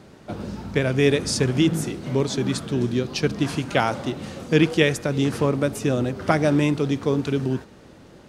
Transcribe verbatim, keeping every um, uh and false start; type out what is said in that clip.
Per avere servizi, borse di studio, certificati, richiesta di informazione, pagamento di contributi.